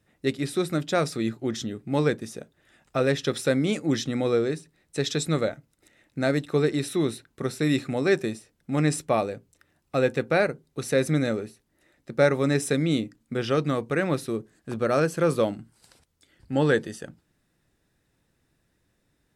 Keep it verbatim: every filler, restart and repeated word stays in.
як Ісус навчав своїх учнів молитися. Але щоб самі учні молились – це щось нове. Навіть коли Ісус просив їх молитись, вони спали. Але тепер усе змінилось. Тепер вони самі, без жодного примусу, збирались разом молитися.